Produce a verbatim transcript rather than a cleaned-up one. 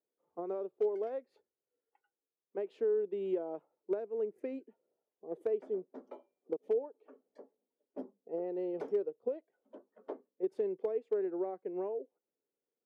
on the other four legs. Make sure the uh, leveling feet are facing the fork. And then you'll hear the click. It's in place, ready to rock and roll.